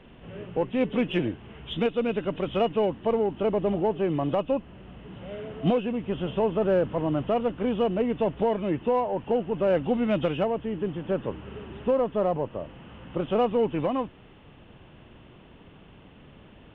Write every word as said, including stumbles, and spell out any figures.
Од тие причини сметаме дека председателот прво треба да му го одземе мандатот, можеби ќе се создаде парламентарна криза, меѓутоа порно и тоа, отколку да ја губиме државата и идентитетот. Втората работа, председателот Иванов